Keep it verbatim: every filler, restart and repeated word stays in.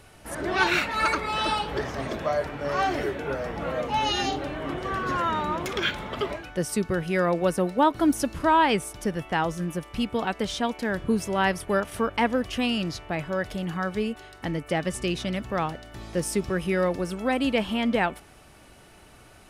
The superhero was a welcome surprise to the thousands of people at the shelter whose lives were forever changed by Hurricane Harvey and the devastation it brought. The superhero was ready to hand out